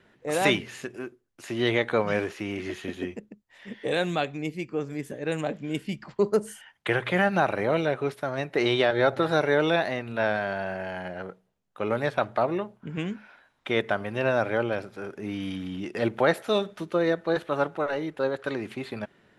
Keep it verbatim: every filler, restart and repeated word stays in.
Eran, Sí, sí, sí llegué a comer, sí, sí, sí, sí. eran magníficos, Misa, eran magníficos. Creo que eran Arreola, justamente. Y había otros Arreola en la colonia San Pablo, Ujú. que también eran Arreolas. Y el puesto, tú todavía puedes pasar por ahí, todavía está el edificio, ¿no?